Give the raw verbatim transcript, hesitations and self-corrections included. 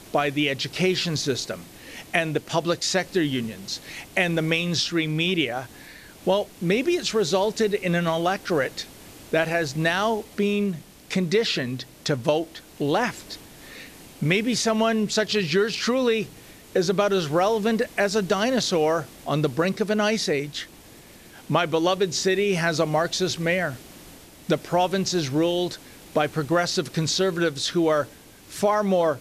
by the education system and the public sector unions and the mainstream media, well, maybe it's resulted in an electorate that has now been conditioned to vote left. Maybe someone such as yours truly is about as relevant as a dinosaur on the brink of an ice age. My beloved city has a Marxist mayor. The province is ruled by progressive conservatives who are far more